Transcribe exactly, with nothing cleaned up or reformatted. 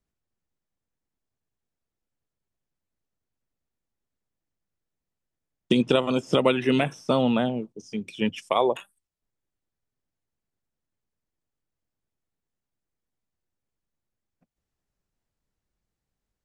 Você entrava nesse trabalho de imersão, né? Assim que a gente fala.